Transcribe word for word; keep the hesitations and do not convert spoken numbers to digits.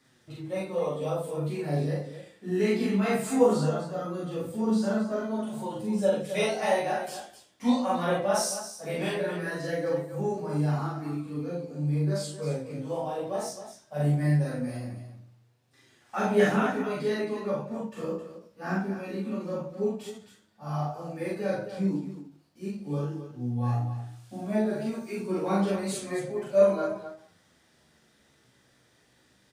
Reply करो जवाब fourteen आ जाए, लेकिन मैं फोर ज़रब करूंगा, जो फोर ज़रब करूंगा तो फोर्टीन ज़रब फेल आएगा, टू हमारे पास रिमाइंडर में आ जाएगा, वो मैं यहाँ पे लिखूंगा ओमेगा स्क्वायर के दो हमारे पास रिमाइंडर में है। अब यहाँ पे मैं क्या लिखूंगा पुट, यहाँ पे मैं लिखूंगा put omega cube equal one, omega cube equal one जब इसमें पुट करूंगा